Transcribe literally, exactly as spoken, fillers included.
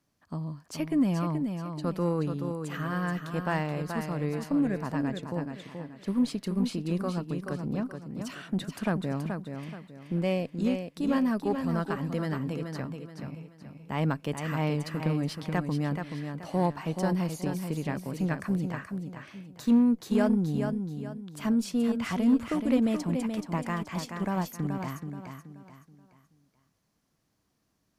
어, 최근에요. 어, 최근에요. 저도, 저도 이 자아 개발 소설을 소설을 선물을 받아가지고, 받아가지고 조금씩 조금씩 읽어가고 있거든요. 있거든요. 참 좋더라고요. 참 좋더라고요. 근데 읽기만 하고 변화가 안 되면 안 되겠죠. 안 되겠죠. 나에 맞게 잘, 잘 적용을 시키다 보면, 보면 더 발전할 수 있으리라고 생각합니다. 김기연님, 잠시, 잠시 다른 프로그램에 정착했다가 다시 돌아왔습니다. 돌아왔습니다.